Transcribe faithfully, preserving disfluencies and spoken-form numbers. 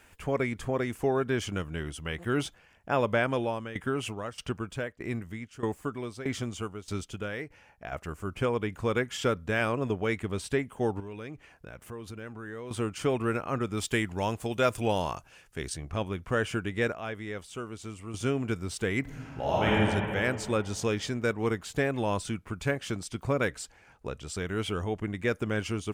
twenty twenty-four edition of Newsmakers. Alabama lawmakers rushed to protect in vitro fertilization services today after fertility clinics shut down in the wake of a state court ruling that frozen embryos are children under the state wrongful death law. Facing public pressure to get I V F services resumed in the state, lawmakers advanced legislation that would extend lawsuit protections to clinics. Legislators are hoping to get the measures